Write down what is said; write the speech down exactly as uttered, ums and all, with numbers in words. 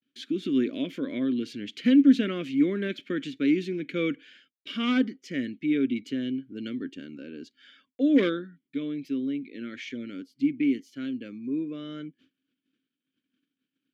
exclusively offer our listeners ten percent off your next purchase by using the code P O D ten, P O D ten, the number ten, that is, or going to the link in our show notes. D B, it's time to move on